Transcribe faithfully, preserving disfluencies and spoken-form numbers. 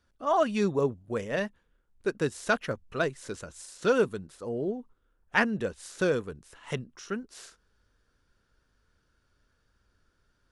Are you aware that there's such a place as a servants' hall and a servants' entrance?